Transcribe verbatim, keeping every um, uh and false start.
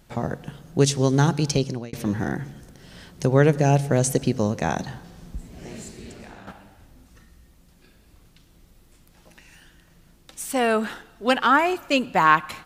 part, which will not be taken away from her. The word of God for us, the people of God. Thanks be to God. So when I think back